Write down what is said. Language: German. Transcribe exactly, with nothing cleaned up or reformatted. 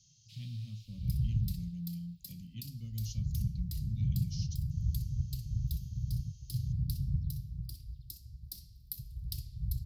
Kein Herr vor der Ehrenbürger mehr, da die Ehrenbürgerschaft mit dem Tode erlischt.